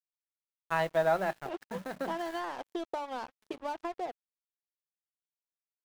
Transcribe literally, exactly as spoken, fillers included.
ตายไปแล้วนะครับนั่นน่ะคือตองอ่ะคิดว่าถ้าเกิด